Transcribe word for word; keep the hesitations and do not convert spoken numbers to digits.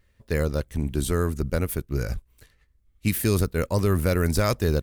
there that can deserve the benefit of that. He feels that there are other veterans out there that